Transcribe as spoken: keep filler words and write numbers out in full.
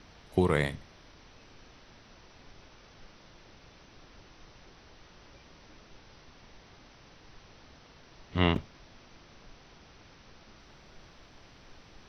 كورة يعني. مم.